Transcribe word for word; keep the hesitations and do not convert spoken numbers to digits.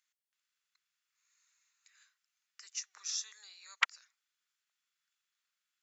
ты чебушильный епта